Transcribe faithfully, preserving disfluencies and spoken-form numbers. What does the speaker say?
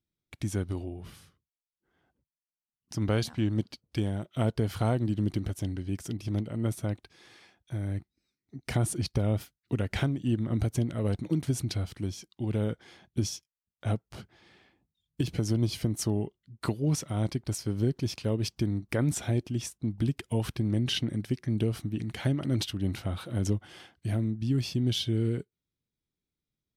dieser Beruf? Zum Beispiel ja. mit der Art der Fragen, die du mit dem Patienten bewegst und jemand anders sagt, äh, krass, ich darf oder kann eben am Patienten arbeiten und wissenschaftlich oder ich habe, ich persönlich finde es so großartig, dass wir wirklich, glaube ich, den ganzheitlichsten Blick auf den Menschen entwickeln dürfen, wie in keinem anderen Studienfach. Also wir haben biochemische